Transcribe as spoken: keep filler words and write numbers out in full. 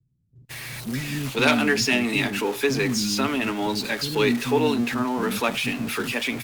Without understanding the actual physics, some animals exploit total internal reflection for catching